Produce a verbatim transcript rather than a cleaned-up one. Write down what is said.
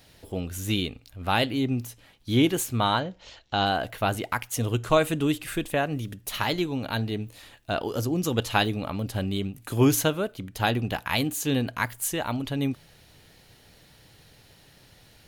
sehen, weil eben jedes Mal äh, quasi Aktienrückkäufe durchgeführt werden, die Beteiligung an dem, äh, also unsere Beteiligung am Unternehmen größer wird, die Beteiligung der einzelnen Aktie am Unternehmen